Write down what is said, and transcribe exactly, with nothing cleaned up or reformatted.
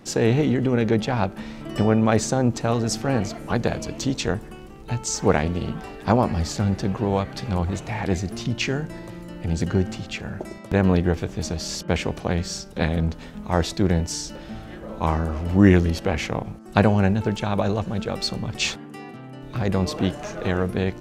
say, hey, you're doing a good job. And when my son tells his friends, my dad's a teacher, that's what I need. I want my son to grow up to know his dad is a teacher, and he's a good teacher. Emily Griffith is a special place, and our students are really special. I don't want another job. I love my job so much. I don't speak Arabic.